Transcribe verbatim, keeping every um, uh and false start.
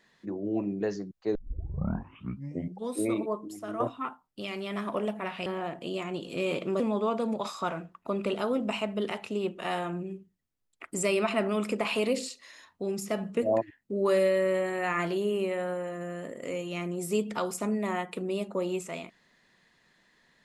دهون لازم كده. بص، هو بصراحة يعني أنا هقول لك على حاجة. يعني آه، الموضوع ده مؤخرا، كنت الأول بحب الأكل يبقى زي ما احنا بنقول كده حرش ومسبك اه. وعليه آه، يعني زيت او سمنة كمية كويسة يعني.